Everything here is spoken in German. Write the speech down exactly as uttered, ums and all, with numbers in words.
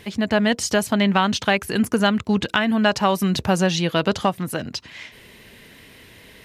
rechnet damit, dass von den Warnstreiks insgesamt gut hunderttausend Passagiere betroffen sind.